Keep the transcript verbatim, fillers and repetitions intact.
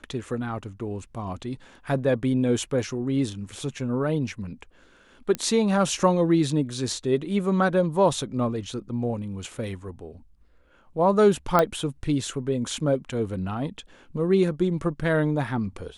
selected for an out-of-doors party, had there been no special reason for such an arrangement. But seeing how strong a reason existed, even Madame Voss acknowledged that the morning was favourable. While those pipes of peace were being smoked overnight, Marie had been preparing the hampers.